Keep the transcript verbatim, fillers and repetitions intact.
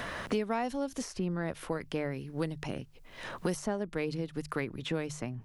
The arrival of the steamer at Fort Garry, Winnipeg, was celebrated with great rejoicing.